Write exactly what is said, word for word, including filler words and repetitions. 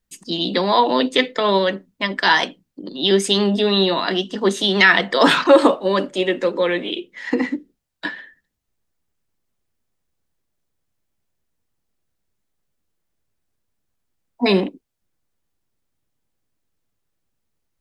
スキリドもちょっと、なんか、優先順位を上げてほしいなと思っているところで。はい。